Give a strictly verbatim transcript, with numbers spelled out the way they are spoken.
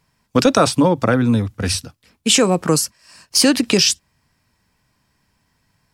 Вот это основа правильной приседа. Еще вопрос. Все-таки